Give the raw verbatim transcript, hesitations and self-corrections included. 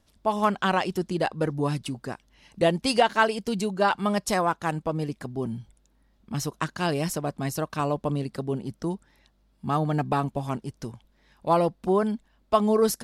pohon ara itu tidak berbuah juga. Dan tiga kali itu juga mengecewakan pemilik kebun. Masuk akal ya Sobat Maestro kalau pemilik kebun itu mau menebang pohon itu. Walaupun pengurus